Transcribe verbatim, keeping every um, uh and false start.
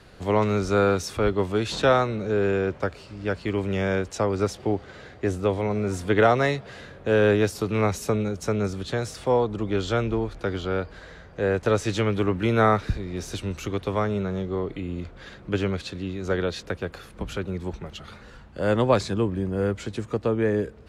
Zadowolony ze swojego wyjścia, tak jak i również cały zespół jest zadowolony z wygranej. Jest to dla nas cenne, cenne zwycięstwo, drugie z rzędu, także teraz jedziemy do Lublina, jesteśmy przygotowani na niego i będziemy chcieli zagrać tak jak w poprzednich dwóch meczach. No właśnie, Lublin. Przeciwko Tobie